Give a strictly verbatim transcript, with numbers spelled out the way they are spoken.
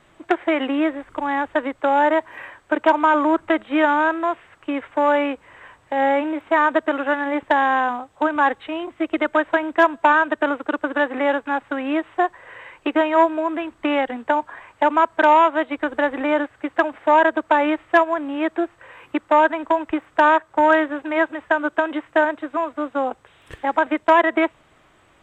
Muito felizes com essa vitória, porque é uma luta de anos que foi é, iniciada pelo jornalista Rui Martins e que depois foi encampada pelos grupos brasileiros na Suíça e ganhou o mundo inteiro. Então, é uma prova de que os brasileiros que estão fora do país são unidos e podem conquistar coisas mesmo estando tão distantes uns dos outros. É uma vitória desse